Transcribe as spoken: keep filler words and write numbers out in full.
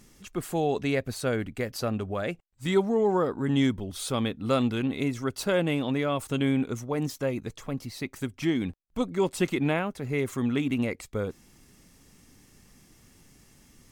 Before the episode gets underway, the Aurora Renewables Summit London is returning on the afternoon of Wednesday the twenty-sixth of June. Book your ticket now to hear from leading experts.